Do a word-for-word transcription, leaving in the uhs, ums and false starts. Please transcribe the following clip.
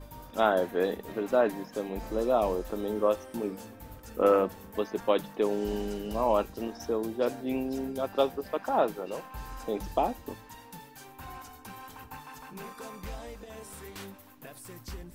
Ah, é verdade, isso é muito legal. Eu também gosto muito. Ah, você pode ter um- uma horta no seu jardim atrás da sua casa, não? Tem espaço?